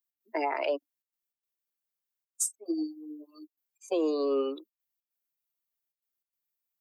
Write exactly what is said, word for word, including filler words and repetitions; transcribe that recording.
É, sim, sim.